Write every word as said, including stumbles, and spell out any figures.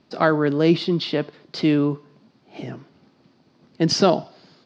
our relationship to him. And so,